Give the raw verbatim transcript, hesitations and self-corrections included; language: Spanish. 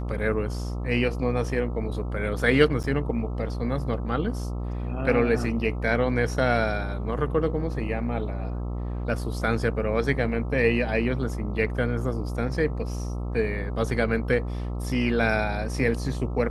superhéroes. Ellos no nacieron como superhéroes. Ellos nacieron como personas normales, ah. pero les inyectaron esa, no recuerdo cómo se llama la, la sustancia, pero básicamente a ellos les inyectan esa sustancia y pues eh, básicamente si la, si el, si su cuerpo